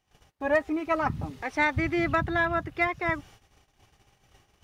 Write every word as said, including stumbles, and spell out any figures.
तो रेसिंग के लागतन। अच्छा दीदी बतलाओ तो क्या क्या